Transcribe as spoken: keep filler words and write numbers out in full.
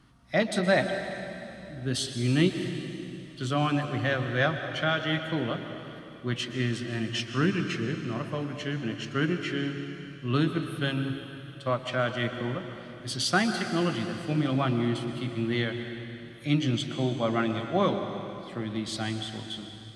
Add to that this unique design that we have of our Charge Air cooler, which is an extruded tube, not a folded tube, an extruded tube, louvered fin type Charge Air cooler. It's the same technology that Formula One used for keeping their engines cool by running their oil through these same sorts of